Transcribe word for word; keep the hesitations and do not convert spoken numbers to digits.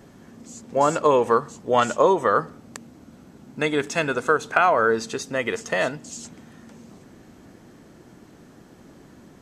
one over one over negative ten to the first power is just negative ten.